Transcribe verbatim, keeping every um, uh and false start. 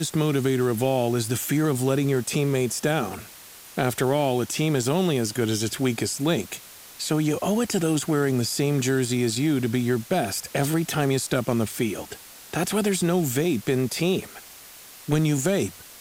motivator of all is the fear of letting your teammates down. After all, a team is only as good as its weakest link, so you owe it to those wearing the same jersey as you to be your best every time you step on the field. That's why there's no vape in team. When you vape,